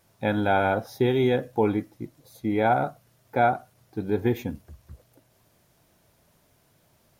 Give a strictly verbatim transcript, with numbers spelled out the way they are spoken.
en la serie policíaca The Division.